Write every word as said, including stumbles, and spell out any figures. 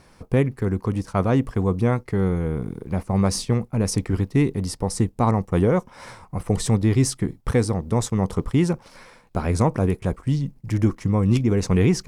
Je rappelle que le Code du travail prévoit bien que la formation à la sécurité est dispensée par l'employeur en fonction des risques présents dans son entreprise, par exemple avec l'appui du document unique d'évaluation des risques,